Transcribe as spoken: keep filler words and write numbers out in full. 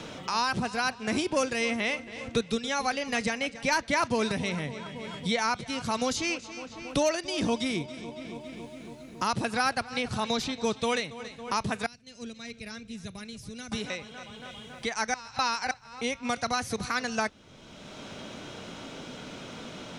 आप हजरात नहीं बोल रहे हैं तो दुनिया वाले न जाने क्या क्या बोल रहे हैं। ये आपकी खामोशी तोड़नी होगी। आप हजरात अपनी खामोशी को तोड़ें। आप हजरात ने उलमाए किराम की ज़बानी सुना भी है कि अगर एक मरतबा सुभान अल्लाह